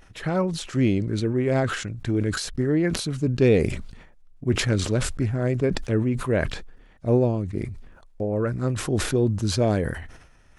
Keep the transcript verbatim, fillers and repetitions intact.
A child's dream is a reaction to an experience of the day which has left behind it a regret, a longing, or an unfulfilled desire.